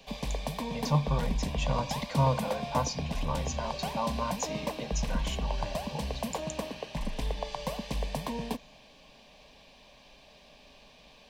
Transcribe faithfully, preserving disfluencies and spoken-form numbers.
It operated chartered cargo and passenger flights out of Almaty International Airport.